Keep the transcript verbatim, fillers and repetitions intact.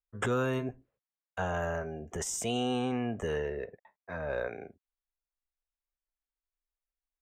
good. Um, the scene, the um,